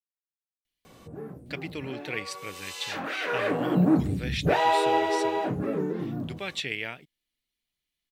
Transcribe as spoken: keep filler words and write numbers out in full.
Capitolul treisprezece. Amnon curvește cu sora sa. După aceea,